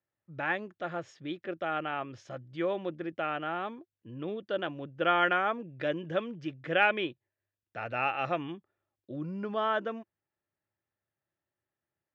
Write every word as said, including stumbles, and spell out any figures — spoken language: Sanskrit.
ब्याङ्क्तः स्वीकृतानां सद्यो मुद्रितानां नूतनमुद्राणां गन्धं जिघ्रामि तदा अहम् उन्मादम्